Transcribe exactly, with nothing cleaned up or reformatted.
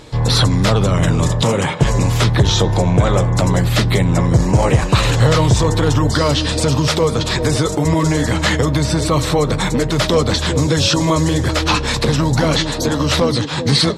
Essa merda é notória, não fiques só como ela, também fiquem na memória. Eram só três lugares, cês gostodas, disse o meu nigga. Eu disse essa foda, mete todas, não deixe uma amiga. Três lugares, três gostosas, disse